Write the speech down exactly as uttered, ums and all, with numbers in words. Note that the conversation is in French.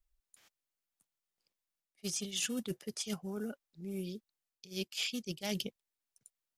Puis il joue de petits rôles muets et écrit des gags.